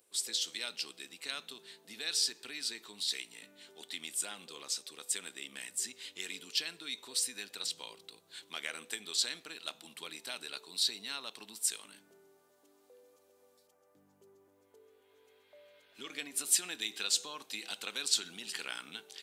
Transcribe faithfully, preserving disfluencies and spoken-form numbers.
Stesso viaggio dedicato diverse prese e consegne, ottimizzando la saturazione dei mezzi e riducendo i costi del trasporto, ma garantendo sempre la puntualità della consegna alla produzione. L'organizzazione dei trasporti attraverso il Milk Run